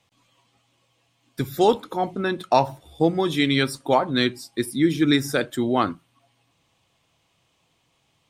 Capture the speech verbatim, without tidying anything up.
The fourth component of homogeneous coordinates is usually set to one.